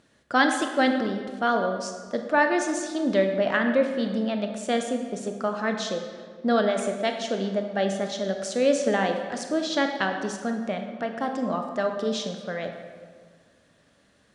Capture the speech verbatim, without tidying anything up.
Consequently, it follows that progress is hindered by underfeeding and excessive physical hardship, no less effectually than by such a luxurious life as will shut out discontent by cutting off the occasion for it.